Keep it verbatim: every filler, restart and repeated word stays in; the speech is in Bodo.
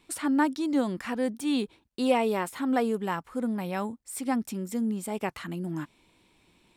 सानना गिनो ओंखारो दि ए.आइ.आ सामलायोब्ला फोरोंनायाव सिगांथिं जोंनि जायगा थानाय नङा।